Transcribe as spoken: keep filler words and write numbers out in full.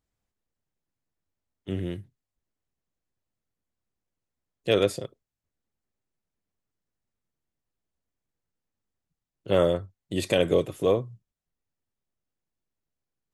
Hmm. Yeah, that's not, uh, you just kind of go with the flow.